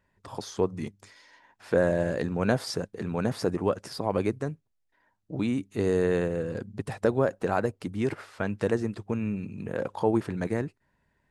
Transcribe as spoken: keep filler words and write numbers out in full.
التخصصات دي. فالمنافسة المنافسة دلوقتي صعبة جدا، وبتحتاج وقت لعدد كبير، فانت لازم تكون قوي في المجال.